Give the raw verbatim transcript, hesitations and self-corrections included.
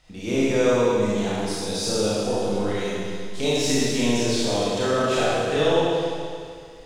Diego, Minneapolis, Minnesota, Portland, Oregon, Kansas City, Kansas, Raleigh, Durham, Chapel Hill,